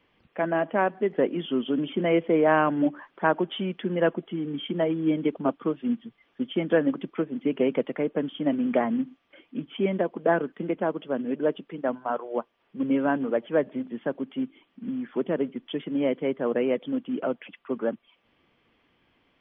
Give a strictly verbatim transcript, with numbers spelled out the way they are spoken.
Kana tapedza izvozvo mishina yese yaamo takuchitumira kuti mishina iyi iende kumaprovinsi zvichienderana nekuti provinsi yega yega takaipa mishina mingani. Ichienda kudaro tinenge taakuti vanhu vedu vachipinda mumaruwa mune vanhu vachivadzidzisa kuti voter registration iya yataitaura iya yatinoti outreach program